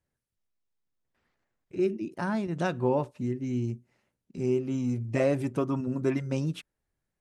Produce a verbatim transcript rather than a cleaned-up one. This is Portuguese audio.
Ele, ah, ele dá golpe, ele, ele deve todo mundo, ele mente.